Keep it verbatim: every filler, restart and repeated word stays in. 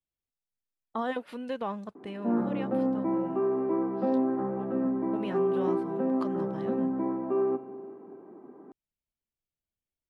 아예 군대도 안 갔대요. 허리 아프다고. 몸이 안 좋아서 못 갔나 봐요.